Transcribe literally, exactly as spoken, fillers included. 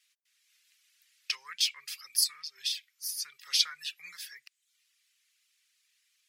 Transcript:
Deutsch und Französisch sind wahrscheinlich ungefähr